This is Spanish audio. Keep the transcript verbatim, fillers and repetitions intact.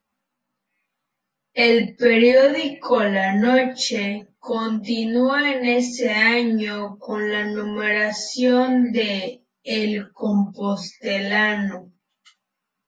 El periódico La Noche continúa en ese año con la numeración de "El Compostelano".